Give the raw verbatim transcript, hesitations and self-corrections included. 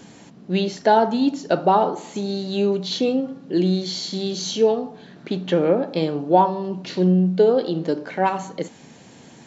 We studied about Seah EU Chin, Lee Shih Shiong Peter, and Wang Chunde in the class assignment.